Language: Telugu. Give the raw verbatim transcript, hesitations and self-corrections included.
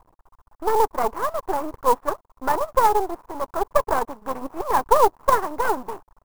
మన ప్రధాన క్లయింట్ కోసం మనం ప్రారంభిస్తున్న కొత్త ప్రాజెక్ట్ గురించి నాకు ఉత్సాహంగా ఉంది.